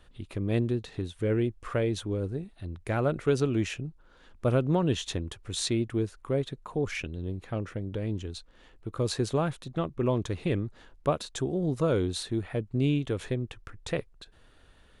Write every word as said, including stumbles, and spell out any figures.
He commended his very praiseworthy and gallant resolution, but admonished him to proceed with greater caution in encountering dangers, because his life did not belong to him, but to all those who had need of him to protect.